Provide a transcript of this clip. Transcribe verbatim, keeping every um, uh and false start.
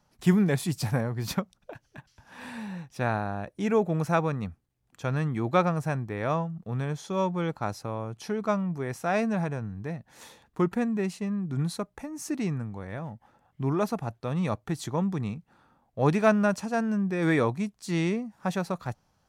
기분 낼 수 있잖아요. 그죠? 자, 일오공사 번님. 저는 요가 강사인데요. 오늘 수업을 가서 출강부에 사인을 하려는데 볼펜 대신 눈썹 펜슬이 있는 거예요. 놀라서 봤더니 옆에 직원분이 어디 갔나 찾았는데 왜 여기 있지? 하셔서 가,